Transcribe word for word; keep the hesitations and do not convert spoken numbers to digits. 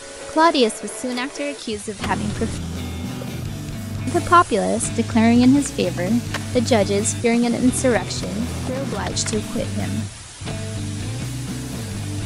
Claudius was soon after accused of having profaned the populace, declaring in his favor. The judges, fearing an insurrection, were obliged to acquit him.